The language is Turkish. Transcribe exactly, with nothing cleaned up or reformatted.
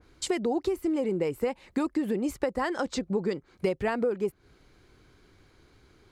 ve doğu kesimlerinde ise gökyüzü nispeten açık bugün. Deprem bölgesi